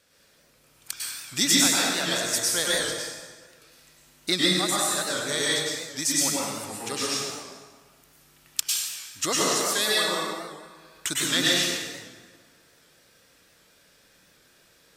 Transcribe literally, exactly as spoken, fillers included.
This idea was expressed in the passage that I read this morning from Joshua. Joshua's farewell to the nation